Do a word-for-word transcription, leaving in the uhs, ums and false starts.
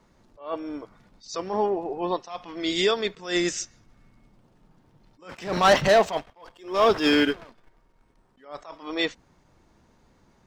Um, someone who, who's on top of me, heal me, please. Look at my health, I'm fucking low, dude. You're on top of me.